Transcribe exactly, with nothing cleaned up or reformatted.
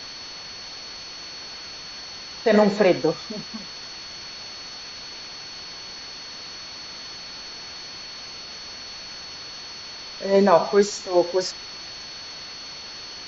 Se non freddo. Eh, no, questo, questo